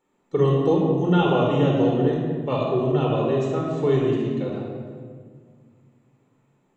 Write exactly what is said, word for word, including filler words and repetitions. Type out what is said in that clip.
Pronto una abadía doble, bajo una abadesa, fue edificada.